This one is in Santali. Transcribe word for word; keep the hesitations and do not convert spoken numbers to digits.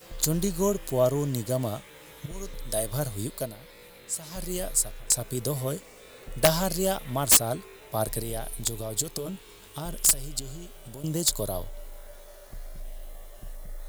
ᱪᱚᱱᱰᱤᱜᱚᱲ ᱯᱚᱣᱨᱚ ᱱᱤᱜᱚᱢᱟᱜ ᱢᱩᱲᱩᱫ ᱫᱟᱭᱵᱷᱟᱨ ᱦᱩᱭᱩᱜ ᱠᱟᱱᱟ ᱥᱟᱦᱟᱨ ᱨᱮᱭᱟᱜ ᱥᱟᱯᱷᱟ ᱥᱟᱯᱷᱤ ᱫᱚᱦᱚᱭ, ᱰᱟᱦᱟᱨ ᱨᱮᱭᱟᱜ ᱢᱟᱨᱥᱟᱞ, ᱯᱟᱨᱠ ᱨᱮᱭᱟᱜ ᱡᱚᱜᱟᱣ ᱡᱚᱛᱚᱱ ᱟᱨ ᱥᱟᱹᱦᱤ ᱡᱩᱦᱤ ᱵᱚᱱᱫᱮᱡ ᱠᱚᱨᱟᱣ।